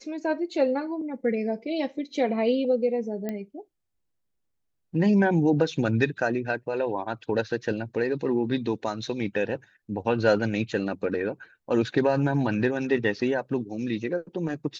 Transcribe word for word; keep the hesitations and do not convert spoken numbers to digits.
इसमें ज्यादा चलना घूमना पड़ेगा क्या, या फिर चढ़ाई वगैरह ज्यादा है क्या? नहीं मैम, वो बस मंदिर काली घाट वाला वहाँ थोड़ा सा चलना पड़ेगा, पर वो भी दो पाँच सौ मीटर है। बहुत ज्यादा नहीं चलना पड़ेगा। और उसके बाद मैम मंदिर मंदिर जैसे ही आप लोग घूम लीजिएगा, तो मैं कुछ